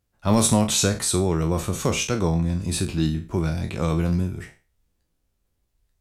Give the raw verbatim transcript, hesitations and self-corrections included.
Han var snart sex år och var för första gången i sitt liv på väg över en mur.